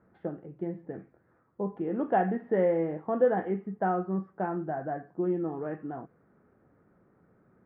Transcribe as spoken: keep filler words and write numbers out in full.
against them. Okay, look at this uh, one hundred eighty thousand scam that, that's going on right now.